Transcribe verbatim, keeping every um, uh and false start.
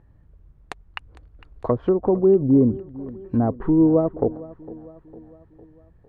Kosorokɔbɔ ebien na kuruwa kɔk